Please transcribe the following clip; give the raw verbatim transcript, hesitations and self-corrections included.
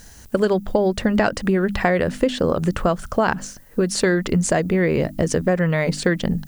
The little Pole turned out to be a retired official of the twelfth class who had served in Siberia as a veterinary surgeon.